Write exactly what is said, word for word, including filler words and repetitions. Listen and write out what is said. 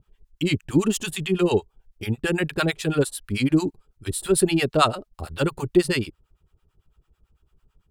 ఈ టూరిస్టు సిటీలో ఇంటర్నెట్ కనెక్షన్ల స్పీడు, విశ్వసనీయత అదరకొట్టేశాయి.